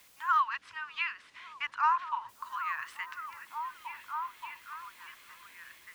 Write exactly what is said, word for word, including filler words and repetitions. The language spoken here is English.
No, it's no use. It's awful, Kolya said to me.